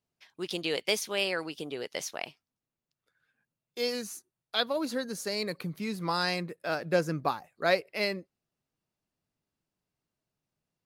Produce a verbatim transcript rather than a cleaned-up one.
We can do it this way, or we can do it this way. Is I've always heard the saying, a confused mind uh, doesn't buy, right? And